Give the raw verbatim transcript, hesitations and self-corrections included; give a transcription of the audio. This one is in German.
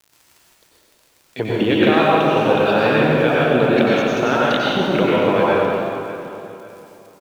Im Biergarten vor der Halle werfen den ganzen Tag die Kuhglocken läuten.